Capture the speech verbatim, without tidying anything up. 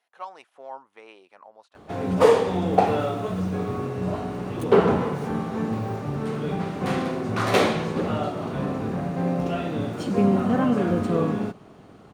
could only form vague and almost 집에 있는 사람들도 저